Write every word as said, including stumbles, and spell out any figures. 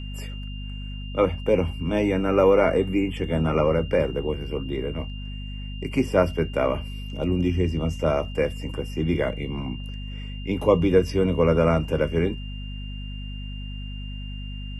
Vabbè, però meglio andare a lavorare e vince che andare a lavorare e perde, come si suol dire, no? E chissà, aspettava, all'undicesima sta terza in classifica, in, in coabitazione con l'Atalanta e la Fiorentina.